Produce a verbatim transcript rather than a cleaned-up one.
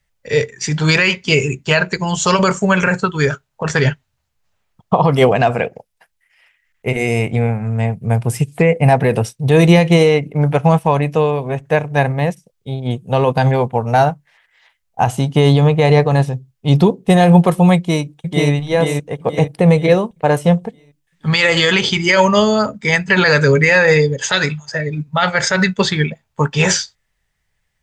Eh, si tuvierais que quedarte con un solo perfume el resto de tu vida, ¿cuál sería? Oh, qué buena pregunta. Eh, y me, me pusiste en aprietos. Yo diría que mi perfume favorito es Ter de Hermès y no lo cambio por nada. Así que yo me quedaría con ese. ¿Y tú? ¿Tienes algún perfume que, que dirías, "Eh, con este me quedo para siempre"? Mira, yo elegiría uno que entre en la categoría de versátil, o sea, el más versátil posible, porque es